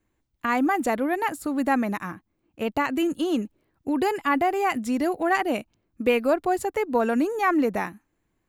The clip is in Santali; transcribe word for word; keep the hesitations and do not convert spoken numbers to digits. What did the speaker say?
ᱟᱭᱢᱟ ᱡᱟᱹᱨᱩᱲᱟᱱᱟᱜ ᱥᱩᱵᱤᱫᱷᱟ ᱢᱮᱱᱟᱜᱼᱟ ᱾ ᱮᱴᱟᱜ ᱫᱤᱱ ᱤᱧ ᱩᱰᱟᱹᱱ ᱟᱰᱟ ᱨᱮᱭᱟᱜ ᱡᱤᱨᱟᱹᱣ ᱚᱲᱟᱜ ᱨᱮ ᱵᱮᱜᱚᱨ ᱯᱚᱭᱥᱟᱛᱮ ᱵᱚᱞᱚᱱᱤᱧ ᱧᱟᱢ ᱞᱮᱫᱟ ᱾